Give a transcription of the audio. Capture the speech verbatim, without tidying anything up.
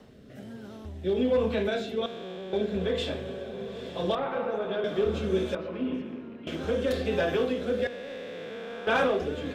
The only one who can mess you up is your own conviction. Allah Azza wa Jalla built you with taqweed. You could get, that building could get battles that you